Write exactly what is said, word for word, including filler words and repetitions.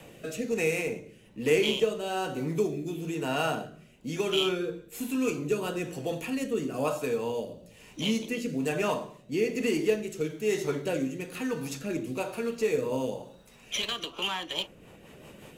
최근에 레이저나 냉동 웅구술이나 이거를 수술로 인정하는 법원 판례도 나왔어요. 이 뜻이 뭐냐면 얘들이 얘기한 게 절대 절대 요즘에 칼로 무식하게 누가 칼로 째요. 제가 너 그 말도 했